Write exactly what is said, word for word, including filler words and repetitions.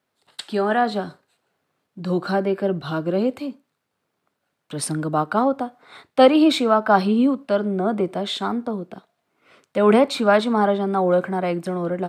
क्यों राजा, धोखा देकर भाग रहे थे? प्रसंग बाका होता, तरीही शिवा काहीही उत्तर न देता शांत होता. तेवढ्यात शिवाजी महाराजांना ओळखणारा एक जण ओरडला,